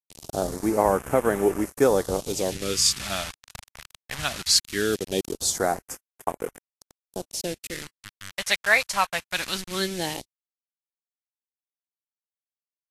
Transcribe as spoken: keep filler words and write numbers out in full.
uh, we are covering what we feel like is our most, uh, maybe not obscure, but maybe abstract topic. That's so true. It's a great topic, but it was one that